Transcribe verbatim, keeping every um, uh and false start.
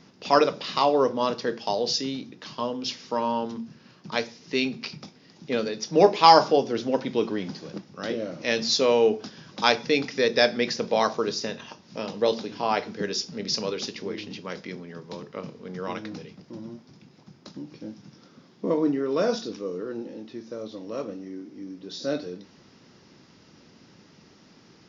part of the power of monetary policy comes from, I think, you know, that it's more powerful if there's more people agreeing to it, right? Yeah. And so I think that that makes the bar for dissent uh, relatively high compared to maybe some other situations you might be in when you're a vote, uh, when you're on a committee. Mm-hmm. Okay. Well, when you were last a voter in, in two thousand eleven, you, you dissented